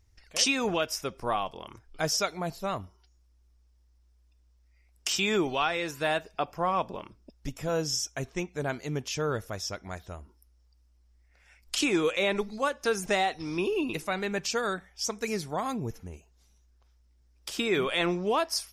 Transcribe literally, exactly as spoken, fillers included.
Okay. Q, what's the problem? I suck my thumb. Q, why is that a problem? Because I think that I'm immature if I suck my thumb. Q, and what does that mean? If I'm immature, something is wrong with me. Q, and what's